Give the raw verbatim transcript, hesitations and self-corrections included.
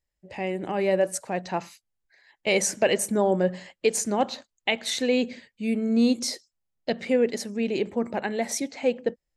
pain. Oh yeah, that's quite tough. It's, but it's normal. It's not actually, you need, a period is a really important part. Unless you take the